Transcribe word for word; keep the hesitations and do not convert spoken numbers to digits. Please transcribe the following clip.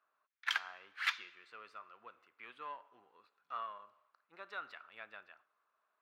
来解决社会上的问题。比如说我呃，应该这样讲，应该这样讲，